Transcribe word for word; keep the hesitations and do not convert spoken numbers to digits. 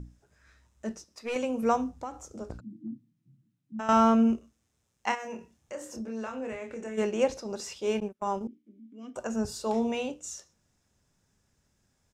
het tweelingvlampad. Dat um, en is het belangrijk dat je leert onderscheiden van wat is een soulmate